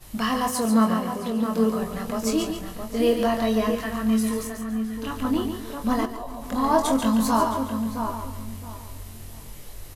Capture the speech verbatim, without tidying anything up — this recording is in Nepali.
बालासोरमा भएको जुन दुर्घटनापछि रेलबाट यात्रा गर्ने सोच र पनि मलाई प छुटाउँछ।